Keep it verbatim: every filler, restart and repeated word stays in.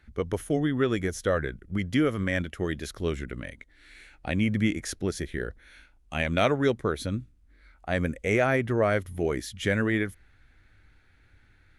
But before we really get started, we do have a mandatory disclosure to make. I need to be explicit here. I am not a real person. I am an A I-derived voice generated